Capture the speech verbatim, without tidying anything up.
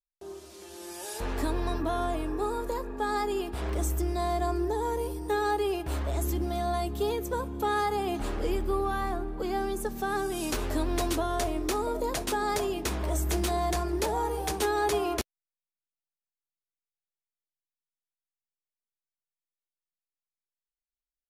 Come on boy, move that body, cause tonight I'm naughty, naughty. Dance with me like it's my party. We go wild, we are in safari. Come on boy, move that body, cause tonight I'm naughty, naughty.